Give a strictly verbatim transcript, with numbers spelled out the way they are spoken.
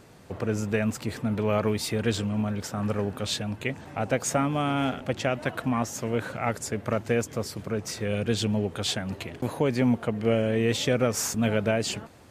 Президентських на Білорусі режимом Олександра Лукашенки, а так само початок масових акцій протесту супроти режиму Лукашенки. Виходимо, щоб ще раз нагадати,